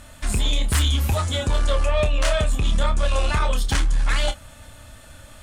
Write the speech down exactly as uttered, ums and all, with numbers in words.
Z N T, you fucking with the wrong ones. We dumping on our street. I ain't